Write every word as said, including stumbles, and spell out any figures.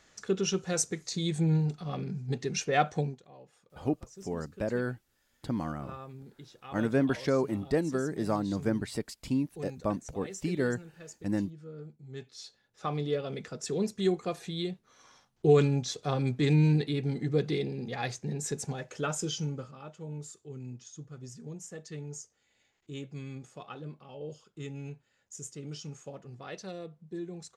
kritische Perspektiven ähm, mit dem Schwerpunkt auf äh, Hope for a Better Tomorrow. Um, Our November show in Denver is on November sixteenth at Buntport Theater, and then mit familiärer Migrationsbiografie und ähm, bin eben über den, ja, ich nenne es jetzt mal klassischen Beratungs- und Supervisionssettings eben vor allem auch in systemischen Fort- und Weiterbildungs